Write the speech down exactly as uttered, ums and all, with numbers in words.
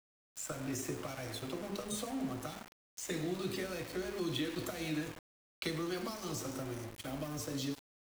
saber separar isso. Eu tô contando só uma, tá? Segundo que, que o Diego tá aí, né? Quebrou minha balança também. Tinha uma balança de